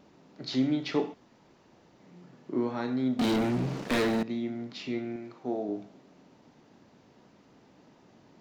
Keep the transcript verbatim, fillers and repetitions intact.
Jimmy Chok, Rohani Din and Lim Cheng Hoe.